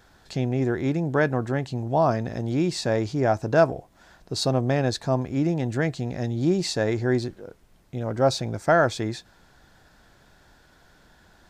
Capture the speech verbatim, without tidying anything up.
came neither eating bread nor drinking wine, and ye say, he hath a devil. The Son of Man is come eating and drinking, and ye say," here he's you know, addressing the Pharisees,